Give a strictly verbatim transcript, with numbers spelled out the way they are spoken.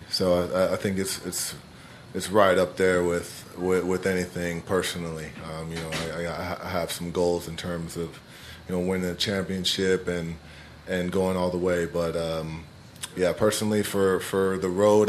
So I, I think it's it's it's right up there with with, with anything personally. Um, you know, I, I have some goals in terms of, you know, winning a championship and and going all the way. But um, yeah, personally for for the road,